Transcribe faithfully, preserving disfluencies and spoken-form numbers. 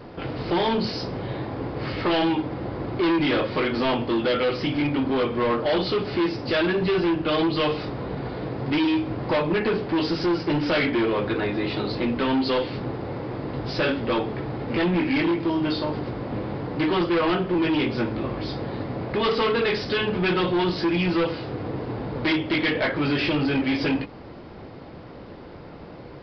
Firms from India, for example, that are seeking to go abroad also face challenges in terms of the cognitive processes inside their organizations, in terms of self-doubt. Can we really pull this off? Because there aren't too many exemplars. To a certain extent, with a whole series of big ticket acquisitions in recent